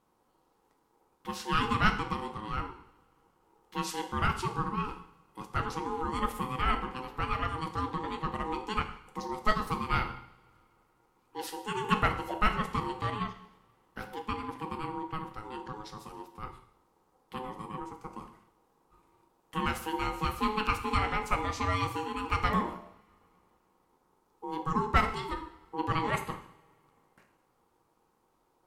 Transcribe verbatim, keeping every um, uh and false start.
Que si hay demanda territorial, que si Horacio Corbí estamos en un gobierno federal, porque en España no es un Estado autonómico, pero es mentira, pues un Estado federal. Y si tienen que participar los territorios, es que tenemos que tener muy claros también como socialistas que nos debemos esta tierra. Que la financiación de Castilla-La Mancha no se va a decidir en Cataluña, ni por un partido, ni por el nuestro.